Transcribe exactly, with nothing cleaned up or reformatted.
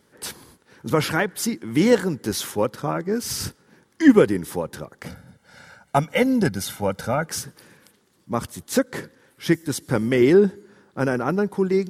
Und zwar schreibt sie während des Vortrages über den Vortrag. Am Ende des Vortrags macht sie zück, schickt es per Mail an einen anderen Kollegen